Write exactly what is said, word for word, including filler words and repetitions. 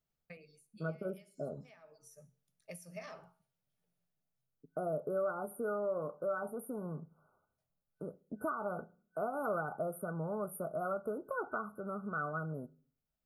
pra eles. E Uma é, é questão. surreal isso. É surreal. É, eu acho, eu acho assim, cara, ela, essa moça, ela tem que ter parto normal, amiga.